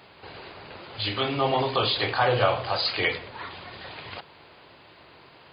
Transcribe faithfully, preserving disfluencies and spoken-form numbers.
自分のものとして彼らを助け、